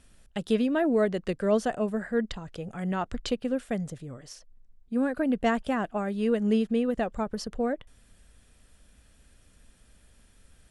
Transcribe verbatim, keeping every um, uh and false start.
I give you my word that the girls I overheard talking are not particular friends of yours. You aren't going to back out, are you, and leave me without proper support?"